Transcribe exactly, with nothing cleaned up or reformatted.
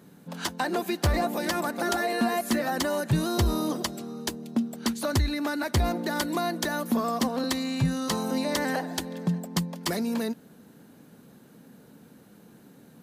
I know fit tire for you, but I like like say I know do. Suddenly man I come down, man down for only you, yeah. Many men.